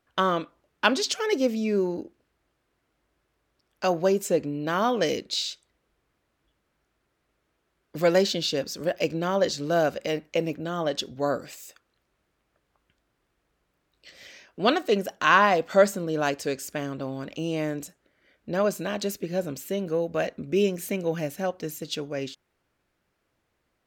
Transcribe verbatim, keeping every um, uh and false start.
Um, I'm just trying to give you a way to acknowledge relationships, acknowledge love, and, and acknowledge worth. One of the things I personally like to expound on, and no, it's not just because I'm single, but being single has helped this situation.